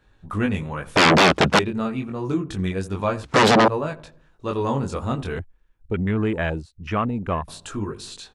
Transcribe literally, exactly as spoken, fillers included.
grinning when I found out that they did not even allude to me as the vice president-elect, let alone as a hunter, but merely as Johnny Goff's tourist.